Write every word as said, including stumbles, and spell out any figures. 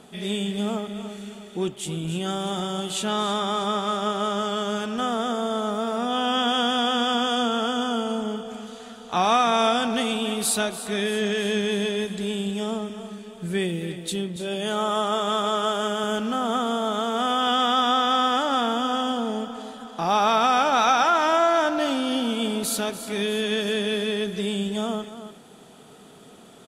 दियां उच्चियां शाना आ नहीं सकदियां विच बयाना आ नहीं सकदियां